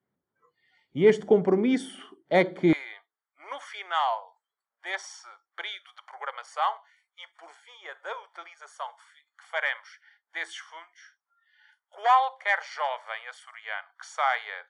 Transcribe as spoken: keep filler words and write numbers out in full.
E este compromisso é que, no final desse período de programação e por via da utilização que faremos desses fundos, qualquer jovem açoriano que saia